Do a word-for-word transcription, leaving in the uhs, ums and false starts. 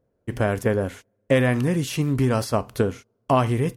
Perdeler, erenler için bir azaptır. Ahiret